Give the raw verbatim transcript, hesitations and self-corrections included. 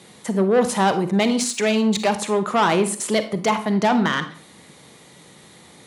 To the water, with many strange guttural cries, slipped the deaf and dumb man.